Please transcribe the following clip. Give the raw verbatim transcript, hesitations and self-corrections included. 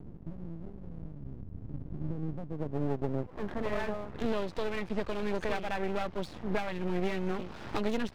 En general, los, todo el beneficio económico que sí. da para Bilbao pues va a venir muy bien, ¿no? Sí. Aunque yo no